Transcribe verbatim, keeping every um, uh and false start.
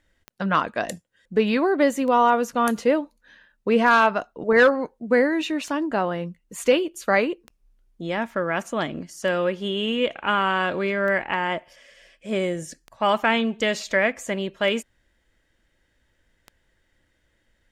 I'm not good. But you were busy while I was gone too. We have, where, where is your son going? States, right? Yeah, for wrestling. So he, uh, we were at his qualifying districts and he plays